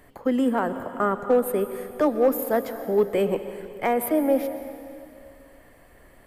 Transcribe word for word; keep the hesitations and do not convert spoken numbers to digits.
खुली आँखों से तो वो सच होते हैं। ऐसे में